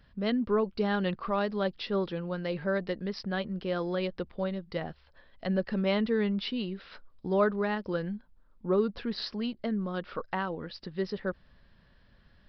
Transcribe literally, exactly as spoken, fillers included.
Men broke down and cried like children when they heard that Miss Nightingale lay at the point of death, and the Commander-in-Chief, Lord Raglan, rode through sleet and mud for hours to visit her.